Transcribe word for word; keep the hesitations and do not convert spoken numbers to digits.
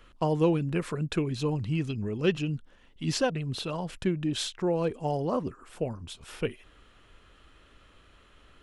Although indifferent to his own heathen religion, he set himself to destroy all other forms of faith.